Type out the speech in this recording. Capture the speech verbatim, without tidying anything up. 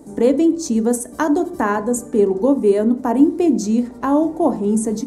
preventivas adotadas pelo governo para impedir a ocorrência de